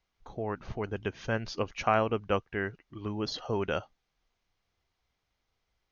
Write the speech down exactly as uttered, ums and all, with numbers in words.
Court for the defense of child abductor Louis Hoda.